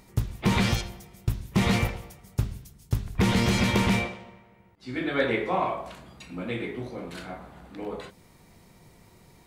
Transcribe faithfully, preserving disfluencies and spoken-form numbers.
ชีวิตในวัยเด็กก็เหมือนเด็กๆทุกคนนะครับโลด